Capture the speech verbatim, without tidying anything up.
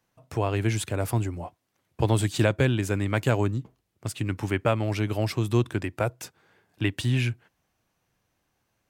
pour arriver jusqu'à la fin du mois. Pendant ce qu'il appelle les années macaroni, parce qu'il ne pouvait pas manger grand-chose d'autre que des pâtes, les piges